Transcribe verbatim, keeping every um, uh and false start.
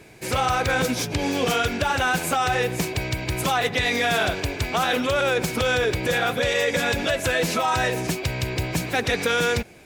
Tragen Spuren deiner Zeit, zwei Gänge, ein Rücktritt, der Wegen riss sich weit, Ketten.